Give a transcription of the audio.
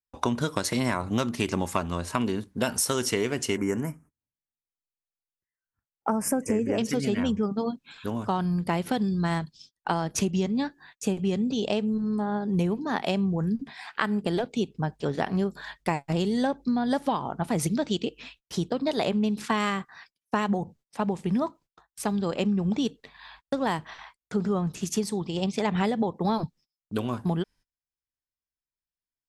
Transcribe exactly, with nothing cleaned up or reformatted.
Công thức nó sẽ như nào? Ngâm thịt là một phần rồi, xong đến đoạn sơ chế và chế biến ấy. Ờ, sơ Chế chế thì biến em sẽ sơ như chế bình nào? thường thôi. Đúng rồi. Còn cái phần mà ờ, chế biến nhá, chế biến thì em ờ, nếu mà em muốn ăn cái lớp thịt mà kiểu dạng như cái lớp lớp vỏ nó phải dính vào thịt ấy, thì tốt nhất là em nên pha pha bột, pha bột với nước, xong rồi em nhúng thịt. Tức là thường thường thì chiên xù thì em sẽ làm hai lớp bột đúng không? Đúng rồi. Một